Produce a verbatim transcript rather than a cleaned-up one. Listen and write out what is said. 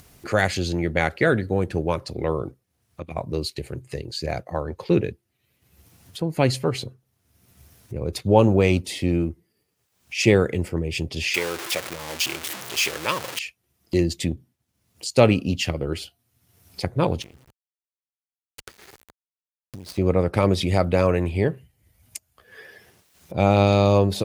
crashes in your backyard, you're going to want to learn about those different things that are included. So vice versa. You know, it's one way to share information, to share technology, to share knowledge, is to study each other's technology. Let me see what other comments you have down in here. Um, so